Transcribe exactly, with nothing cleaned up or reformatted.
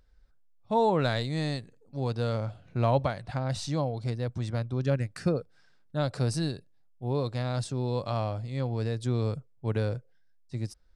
后来因为我的老板他希望我可以在补习班多教点课，那可是我有跟他说啊、呃，因为我在做我的这个